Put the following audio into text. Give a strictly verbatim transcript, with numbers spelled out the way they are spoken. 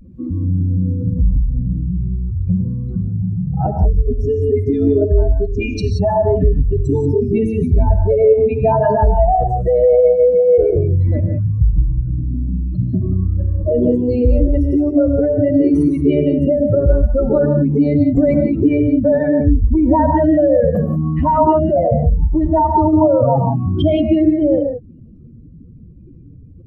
I just insist they do a lot to teach us how to use the tools and gifts we got here. We got a lot at stake. And in the end, you're still my friend. At least we didn't intend for us to work. We didn't break, we didn't burn. We had to learn how to live without the world. Can't do this.